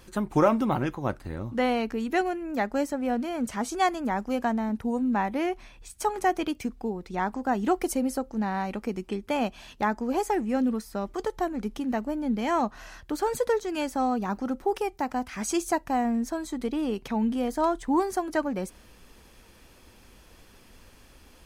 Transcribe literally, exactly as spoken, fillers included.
참 보람도 많을 것 같아요. 네, 그 이병훈 야구 해설위원은 자신이 하는 야구에 관한 도움말을 시청자들이 듣고 야구가 이렇게 재밌었구나 이렇게 느낄 때 야구 해설위원으로서 뿌듯함을 느낀다고 했는데요. 또 선수들 중에서 야구를 포기했다가 다시 시작한 선수들이 경기에서 좋은 성적을 냈